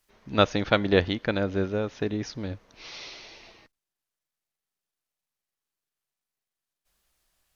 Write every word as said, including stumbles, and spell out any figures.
Nasceu em família rica, né? Às vezes é- seria isso mesmo.